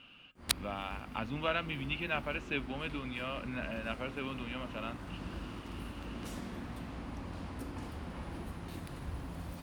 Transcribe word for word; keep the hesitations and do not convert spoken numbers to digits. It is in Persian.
و از اون ورم میبینی که نفر سوم دنیا نفر سوم دنیا مثلا